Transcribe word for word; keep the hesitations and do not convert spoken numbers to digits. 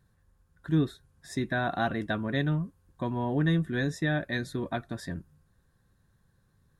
Cruz cita a Rita Moreno como una influencia en su actuación.